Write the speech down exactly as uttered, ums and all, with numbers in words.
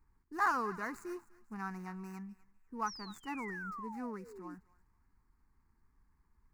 "'Lo, Darcy," went on a young man, who walked unsteadily into the jewelry store.